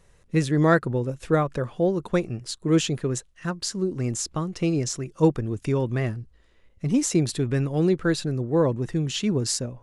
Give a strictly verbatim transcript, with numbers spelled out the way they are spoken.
It is remarkable that throughout their whole acquaintance, Grushenka was absolutely and spontaneously open with the old man, and he seems to have been the only person in the world with whom she was so.